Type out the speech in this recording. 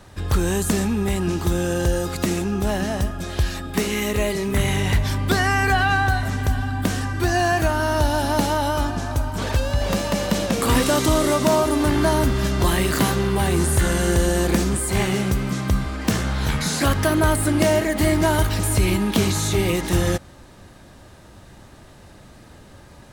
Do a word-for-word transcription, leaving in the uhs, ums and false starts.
Көзіммен көктемі берілме бірақ, бірақ қайда тұрып орныңнан байқамай сырың сен жаттанасың ертең ақ сен кешеді.